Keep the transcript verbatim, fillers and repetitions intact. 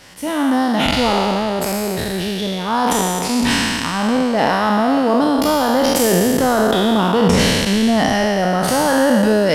كما نحكي على جامعات عن العمل ومن طالب تزيد طالب عدد من المطالب